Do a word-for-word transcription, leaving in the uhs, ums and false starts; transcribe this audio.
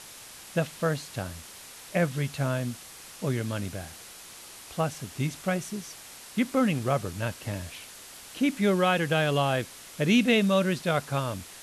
The first time, every time, or your money back. Plus, at these prices, you're burning rubber, not cash. Keep your ride or die alive at ebay motors dot com.